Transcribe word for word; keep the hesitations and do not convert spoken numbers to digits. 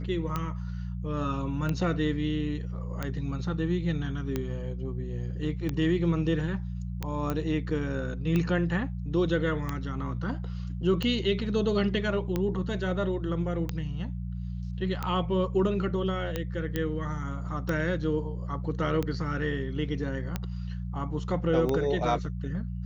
कि वहाँ Mansa Devi, I think Mansa Devi की नैना देवी है, जो भी है, एक देवी के मंदिर है और एक नीलकंठ है, दो जगह वहाँ जाना होता है, जो कि एक एक दो दो घंटे का रूट होता है, ज्यादा रूट लंबा रूट नहीं है। ठीक है, आप उड़न खटोला एक करके वहाँ आता है जो आपको तारों के सहारे लेके जाएगा, आप उसका प्रयोग करके जा सकते हैं।